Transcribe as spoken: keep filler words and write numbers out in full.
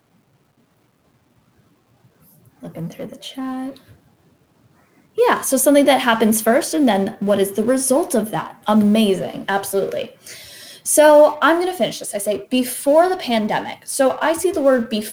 Looking through the chat. Yeah, so something that happens first, and then what is the result of that? Amazing, absolutely. So I'm gonna finish this. I say before the pandemic. So I see the word before.